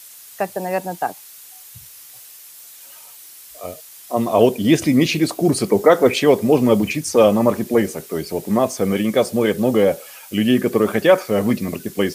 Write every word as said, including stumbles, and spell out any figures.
Как-то, наверное, так. Анна, а вот если не через курсы, то как вообще вот можно обучиться на маркетплейсах? То есть вот у нас наверняка смотрят много людей, которые хотят выйти на маркетплейс,